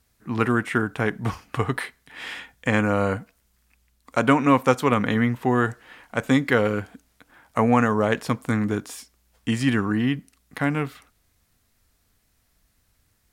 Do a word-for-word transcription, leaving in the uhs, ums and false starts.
literature type book. And uh, I don't know if that's what I'm aiming for. I think uh, I want to write something that's easy to read, kind of.